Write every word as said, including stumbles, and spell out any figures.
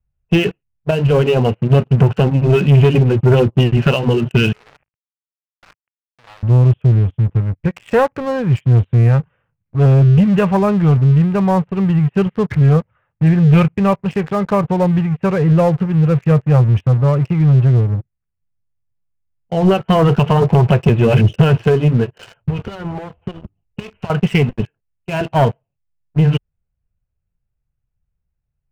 Ki bence oynayamazsın. dört bin doksan yüz elli bin liralık bilgisayar almadığın sürece. Doğru söylüyorsun tabii. Peki şey hakkında ne düşünüyorsun ya? Ee, BİM'de falan gördüm. BİM'de Monster'ın bilgisayarı satılıyor. Ne bileyim dört bin altmış ekran kartı olan bilgisayara elli altı bin lira fiyat yazmışlar. Daha iki gün önce gördüm. Onlar sana da kafadan kontak yazıyorlar. Sana söyleyeyim mi? Muhtemelen Monster'ın tek farkı şeydir. Gel al. Biz